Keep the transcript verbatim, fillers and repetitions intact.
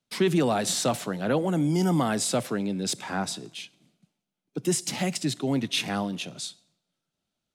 trivialize suffering. I don't want to minimize suffering in this passage. But this text is going to challenge us.